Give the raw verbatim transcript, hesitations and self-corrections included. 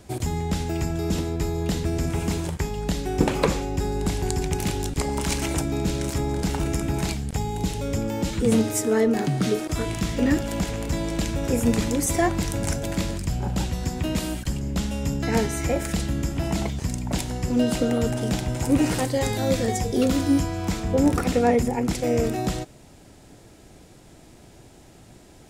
Hier sind zweimal Blutpakete drin. Hier sind die Booster. Da ist Heft. Und ich hole noch die gute Karte raus, also Evi. Die Promo-Karte, weil sie aktuell